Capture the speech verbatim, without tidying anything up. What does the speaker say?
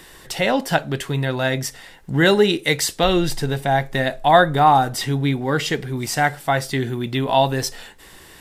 tail tucked between their legs, really exposed to the fact that our gods, who we worship, who we sacrifice to, who we do all this,